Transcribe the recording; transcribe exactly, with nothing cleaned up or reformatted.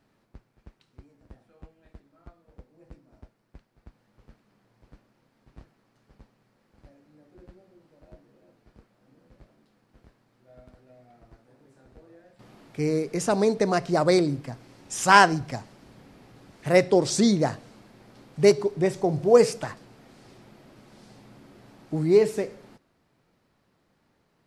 Eso es un estimado. Un estimado. La legislatura tiene que preparar, ¿verdad? La, la compensatoria es que esa mente maquiavélica, sádica, retorcida, de, descompuesta, hubiese